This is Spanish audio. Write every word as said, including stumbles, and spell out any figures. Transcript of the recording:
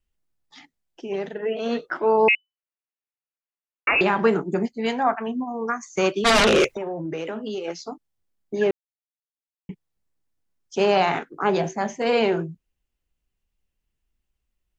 Qué rico. Ya, bueno, yo me estoy viendo ahora mismo una serie de, de bomberos y eso, y es que allá se hace